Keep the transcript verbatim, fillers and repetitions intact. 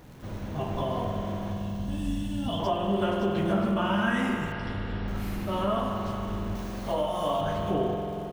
ออกก่อนออกก่อนมึงรับกูกินน้ำทำไมเอออ๋อไอ้กู